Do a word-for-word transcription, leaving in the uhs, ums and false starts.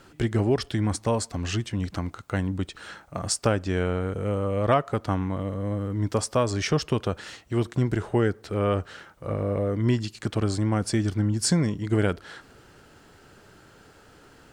приговор, что им осталось там жить, у них там какая-нибудь стадия э, рака, там э, метастазы, еще что-то. И вот к ним приходят э, э, медики, которые занимаются ядерной медициной, и говорят: